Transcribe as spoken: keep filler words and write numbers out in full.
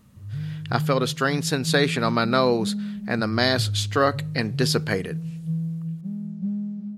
I felt a strange sensation on my nose, and the mass struck and dissipated.